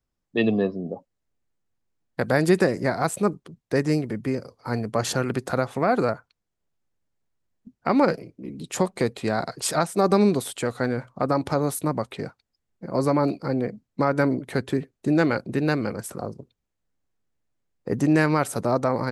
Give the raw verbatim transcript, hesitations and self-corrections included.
benim nezdimde. Ya bence de ya aslında dediğin gibi bir hani başarılı bir tarafı var da ama çok kötü ya. İşte aslında adamın da suçu yok hani adam parasına bakıyor. E, o zaman hani madem kötü dinleme dinlenmemesi lazım. E, dinleyen varsa da adam